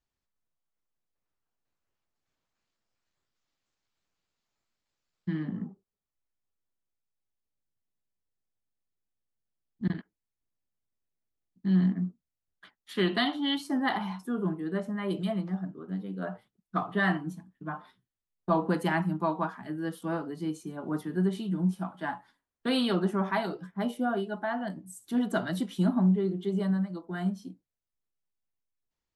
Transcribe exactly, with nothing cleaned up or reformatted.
嗯嗯嗯。是，但是现在，哎呀，就总觉得现在也面临着很多的这个挑战，你想是吧？包括家庭，包括孩子，所有的这些，我觉得都是一种挑战。所以有的时候还有还需要一个 balance，就是怎么去平衡这个之间的那个关系。